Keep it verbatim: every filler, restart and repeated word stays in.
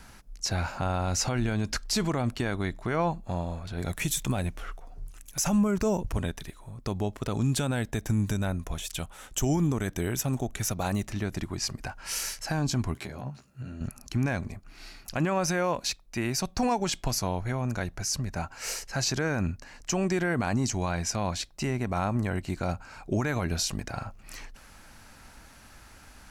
자, 아, 설 연휴 특집으로 함께하고 있고요. 어, 저희가 퀴즈도 많이 풀고 선물도 보내드리고 또 무엇보다 운전할 때 든든한 벗이죠. 좋은 노래들 선곡해서 많이 들려드리고 있습니다. 사연 좀 볼게요. 음, 김나영님, 안녕하세요. 식디, 소통하고 싶어서 회원 가입했습니다. 사실은 쫑디를 많이 좋아해서 식디에게 마음 열기가 오래 걸렸습니다.